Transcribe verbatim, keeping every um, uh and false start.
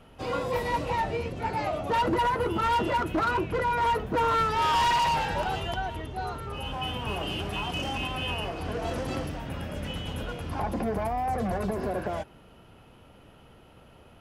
आपकी बार मोदी सरकार